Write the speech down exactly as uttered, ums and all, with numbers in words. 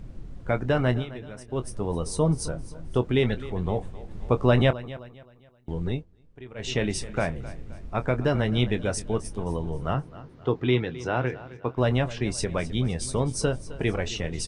Когда на небе господствовало солнце, то племя тхунов, поклонявшись луны, превращались в камень. А когда на небе господствовала луна, то племя Дзары, поклонявшиеся богине солнца, превращались